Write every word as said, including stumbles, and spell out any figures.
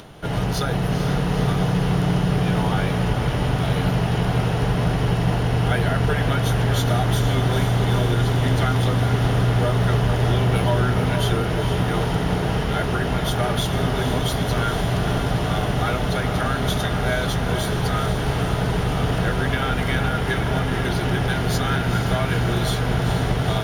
Say, um, you know, I, I, I pretty much stop smoothly. You know, there's a few times I've broke up a little bit harder than I should, but, you know, I pretty much stop smoothly most of the time. Um, I don't take turns too fast most of the time. Every now and again I hit one because it didn't have a sign and I thought it was